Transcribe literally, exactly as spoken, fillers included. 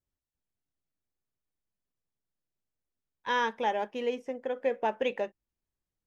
Ah, claro, aquí le dicen creo que paprika.